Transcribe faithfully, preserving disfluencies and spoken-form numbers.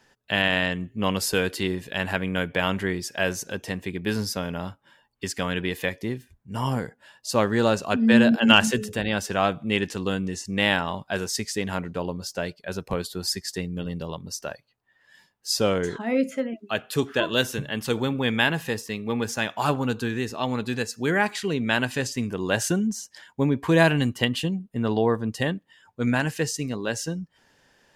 and non-assertive and having no boundaries as a ten-figure business owner is going to be effective? No. So I realized I'd better, and I said to Danny, I said, I've needed to learn this now as a sixteen hundred dollars mistake as opposed to a sixteen million dollars mistake. So totally. I took that lesson. And so when we're manifesting, when we're saying, I want to do this, I want to do this, we're actually manifesting the lessons. When we put out an intention in the law of intent, we're manifesting a lesson